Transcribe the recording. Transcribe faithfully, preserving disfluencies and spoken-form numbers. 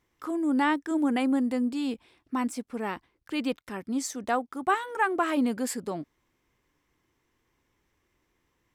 खौ नुना गोमोनाय मोनदों दि मानसिफोरा क्रेडिट कार्डनि सुतआव गोबां रां बाहायनो गोसो दं।